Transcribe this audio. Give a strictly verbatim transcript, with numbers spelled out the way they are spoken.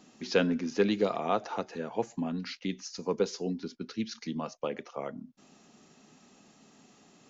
Durch seine gesellige Art hat Herr Hoffmann stets zur Verbesserung des Betriebsklimas beigetragen.